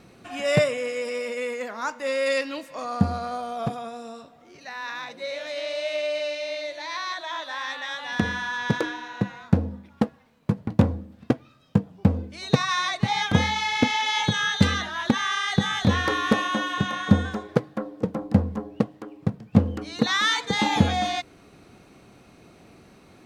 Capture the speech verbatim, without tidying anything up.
Ye ade nu fo ila dere la la la la la ila dere la la la la la ila dere